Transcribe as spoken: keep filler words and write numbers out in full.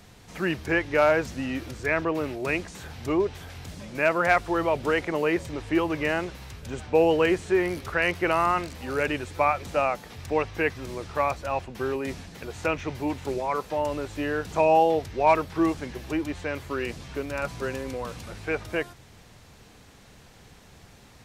Three pick, guys, the Zamberlan Lynx boot. Never have to worry about breaking a lace in the field again. Just bow a lacing, crank it on, you're ready to spot and stock. Fourth pick is the Lacrosse Alpha Burley, an essential boot for waterfalling this year. Tall, waterproof, and completely scent-free. Couldn't ask for anything more. My fifth pick